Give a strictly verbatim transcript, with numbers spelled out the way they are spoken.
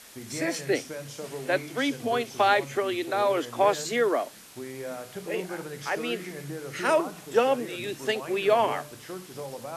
insisting that three point five trillion dollars costs zero. We uh, took a little bit of an excursion I mean, and did a how dumb do you think we are? The church is all about.